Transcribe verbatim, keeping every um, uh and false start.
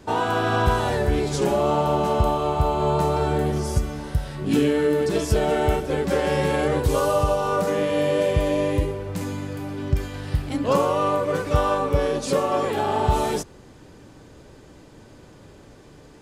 I rejoice. You deserve the greater glory, and overcome with joy.